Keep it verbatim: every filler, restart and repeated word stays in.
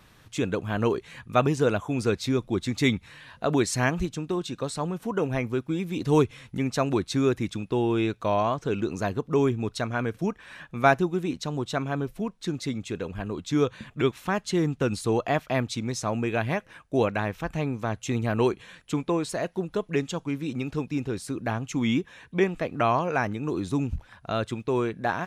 Chuyển động Hà Nội và bây giờ là khung giờ trưa của chương trình. À, buổi sáng thì chúng tôi chỉ có sáu mươi phút đồng hành với quý vị thôi, nhưng trong buổi trưa thì chúng tôi có thời lượng dài gấp đôi, một trăm hai mươi phút. Và thưa quý vị, trong một trăm hai mươi phút, chương trình Chuyển động Hà Nội trưa được phát trên tần số ép em chín mươi sáu mê ga héc của Đài Phát thanh và Truyền hình Hà Nội. Chúng tôi sẽ cung cấp đến cho quý vị những thông tin thời sự đáng chú ý. Bên cạnh đó là những nội dung uh, chúng tôi đã